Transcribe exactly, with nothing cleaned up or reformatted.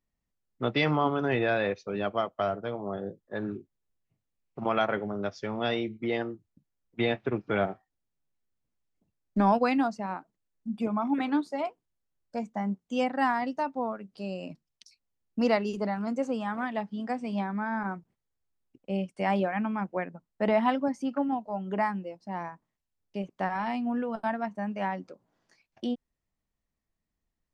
No tienes más o menos idea de eso, ya para darte como el, el- como la recomendación ahí bien, bien estructurada. No, bueno, o sea, yo más o menos sé que está en tierra alta porque, mira, literalmente se llama, la finca se llama, este, ay, ahora no me acuerdo, pero es algo así como con grande, o sea, que está en un lugar bastante alto.